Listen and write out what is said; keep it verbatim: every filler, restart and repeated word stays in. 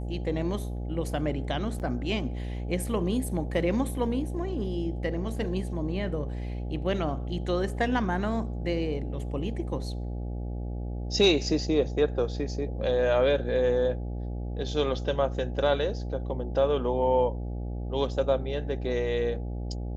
y tenemos los americanos también. Es lo mismo, queremos lo mismo y tenemos el mismo miedo. Y bueno, y todo está en la mano de los políticos. Sí, sí, sí, es cierto, sí, sí. Eh, a ver, eh, esos son los temas centrales que has comentado. Luego, luego está también de que